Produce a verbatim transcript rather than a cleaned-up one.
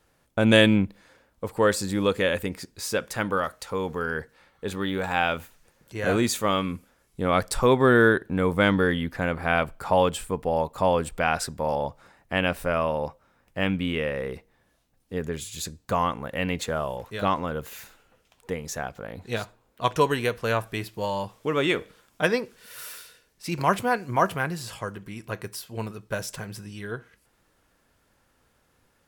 And then, of course, as you look at, I think September, October is where you have, yeah. at least from, you know, October, November, you kind of have college football, college basketball, N F L, N B A. Yeah, there's just a gauntlet, N H L, yeah. gauntlet of things happening. Yeah. October, you get playoff baseball. What about you? I think, see, March Mad- March Madness is hard to beat. Like, it's one of the best times of the year.